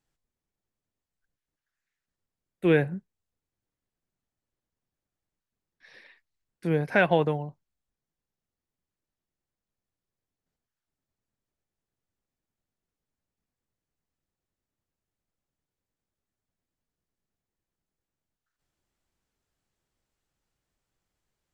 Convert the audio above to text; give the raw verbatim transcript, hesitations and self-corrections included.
对对，太好动了。